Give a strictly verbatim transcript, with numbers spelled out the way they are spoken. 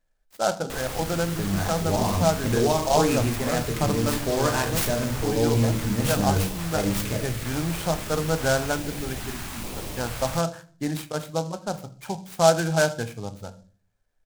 Zaten e, o dönemde insanlar sadece av yaptılar, karınlarını koruyorlar. Yani aslında e, günümüz şartlarında değerlendirmedikleri, yani daha geniş bir açıdan bakarsak çok sade bir hayat yaşıyorlar zaten.